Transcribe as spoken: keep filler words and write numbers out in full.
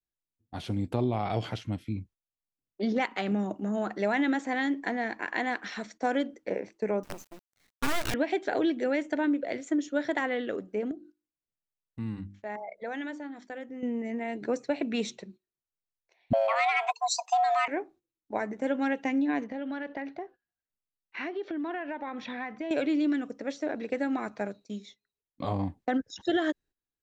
عشان يطلع اوحش ما فيه. لا، ما هو ما هو لو انا مثلا انا انا هفترض آه، افتراض مثلا. الواحد في اول الجواز طبعا بيبقى لسه مش واخد على اللي قدامه. امم. فلو انا مثلا هفترض ان انا اتجوزت واحد بيشتم، مره وعديتها له مره تانية وعديتها له مره تالتة، هاجي في المره الرابعه مش هعديها يقول لي ليه؟ ما انا كنت بشتم قبل كده وما اعترضتيش. اه. فالمشكله